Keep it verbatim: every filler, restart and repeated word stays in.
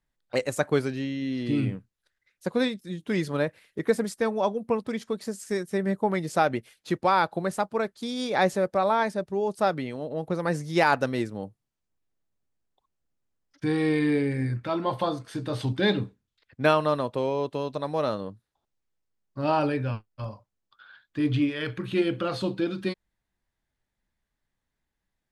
essa coisa de. Sim. Essa coisa de, de turismo, né? Eu queria saber se tem algum, algum plano turístico que você, você, você me recomende, sabe? Tipo, ah, começar por aqui, aí você vai pra lá, aí você vai pro outro, sabe? Uma, uma coisa mais guiada mesmo. Você tá numa fase que você tá solteiro? Não, não, não, tô, tô, tô namorando. Ah, legal. Entendi. É porque para solteiro tem